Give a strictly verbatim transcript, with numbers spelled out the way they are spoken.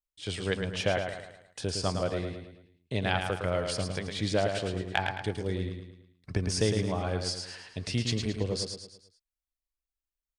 just written a check to somebody in Africa or something. She's actually actively been saving lives and teaching people to